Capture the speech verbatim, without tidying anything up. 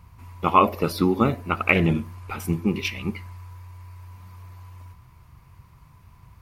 Noch auf der Suche nach einem passenden Geschenk?